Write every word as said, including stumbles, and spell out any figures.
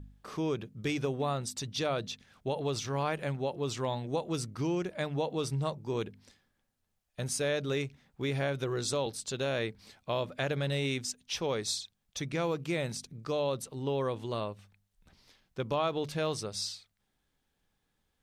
could be the ones to judge what was right and what was wrong, what was good and what was not good. And sadly, we have the results today of Adam and Eve's choice to go against God's law of love. The Bible tells us